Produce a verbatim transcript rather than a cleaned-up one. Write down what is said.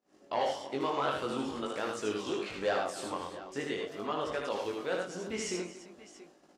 auch immer mal versuchen, das Ganze rückwärts zu machen. Seht ihr, wir machen das Ganze auch rückwärts, ist ein bisschen